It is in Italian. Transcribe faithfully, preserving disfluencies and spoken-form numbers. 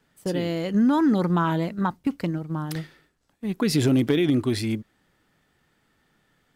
essere sì. non normale, ma più che normale. E questi sono i periodi in cui si